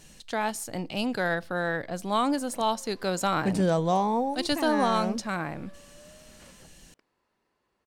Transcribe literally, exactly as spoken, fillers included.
stress and anger for as long as this lawsuit goes on. Which is a long Which time. is a long time.